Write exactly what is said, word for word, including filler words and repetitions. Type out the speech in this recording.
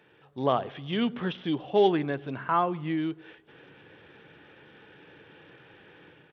life. You pursue holiness in how you